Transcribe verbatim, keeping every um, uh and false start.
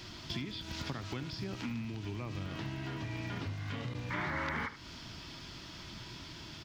sis, freqüència modulada.